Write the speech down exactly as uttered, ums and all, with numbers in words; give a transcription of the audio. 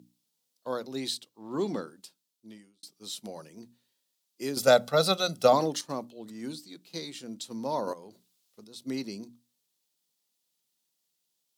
or at least rumored news this morning, is that President Donald Trump will use the occasion tomorrow for this meeting